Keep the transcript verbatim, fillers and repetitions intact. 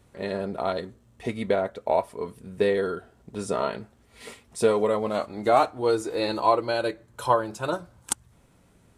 and I piggybacked off of their design. So what I went out and got was an automatic car antenna.